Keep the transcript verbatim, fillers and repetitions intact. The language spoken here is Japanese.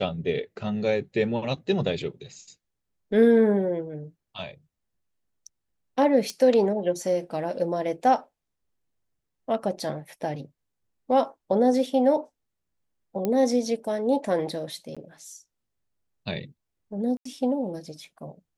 観で考えてもらっても大丈夫です。うん。はい。ある一人の女性から生まれた赤ちゃん二人は同じ日の同じ時間に誕生しています。はい。同じ日の同じ時間。